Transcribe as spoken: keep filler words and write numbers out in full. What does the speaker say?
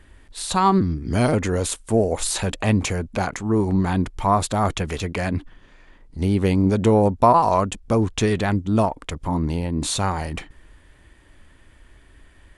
Some murderous force had entered that room and passed out of it again, leaving the door barred, bolted, and locked upon the inside.